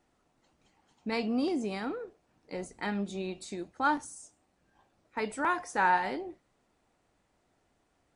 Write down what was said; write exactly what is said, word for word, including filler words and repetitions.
Magnesium is M G two plus. Hydroxide